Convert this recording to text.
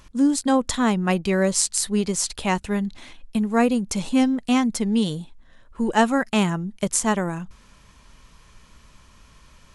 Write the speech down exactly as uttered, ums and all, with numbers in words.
Lose no time, my dearest, sweetest Catherine, in writing to him and to me, whoever am, et cetera